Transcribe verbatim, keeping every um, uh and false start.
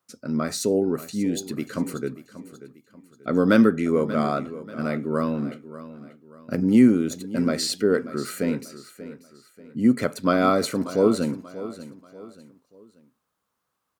and my soul refused to be comforted. I remembered you, O God, and I groaned. I mused, and my spirit grew faint. You kept my eyes from closing.